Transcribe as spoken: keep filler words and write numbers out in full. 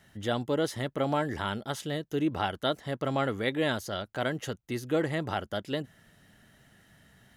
च्यापरस हें प्रमाण ल्हान आसलें तरी भारतांत हें प्रमाण वेगळें आसा कारण छत्तीसगढ हें भारतांतलें